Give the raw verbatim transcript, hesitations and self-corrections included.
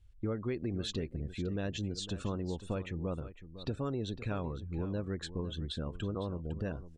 You are greatly mistaken if you imagine that Stefani will fight your brother. Stefani is a coward who will never expose himself to an honorable death.